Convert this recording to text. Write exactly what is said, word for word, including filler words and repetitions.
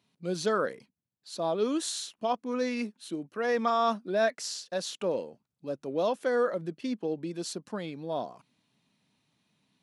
Missouri. Salus populi suprema lex esto. Let the welfare of the people be the supreme law.